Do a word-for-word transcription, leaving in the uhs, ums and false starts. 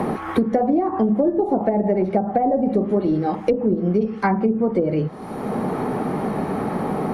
Tuttavia un colpo fa perdere il cappello di Topolino e quindi anche i poteri.